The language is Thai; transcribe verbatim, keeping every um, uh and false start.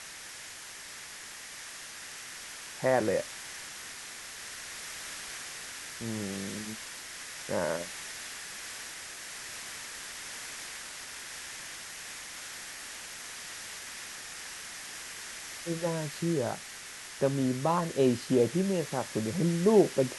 แพทย์เลยอ่ะอืมอ่าไม่น่าเชื่อจะมีบ้านเอเชียที่ไม่สนับสนุนให้ลูกเป็น